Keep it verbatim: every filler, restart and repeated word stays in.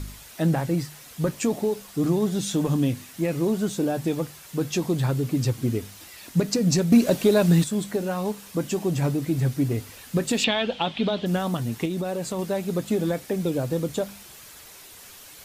And that is बच्चों को रोज सुबह में या रोज सुलाते वक्त बच्चों को जादू की झप्पी दे। बच्चा जब भी अकेला महसूस कर रहा हो बच्चों को जादू की झप्पी दे। बच्चा शायद आपकी बात ना माने, कई बार ऐसा होता है कि बच्चे रिलैक्टेंट हो जाते हैं, बच्चा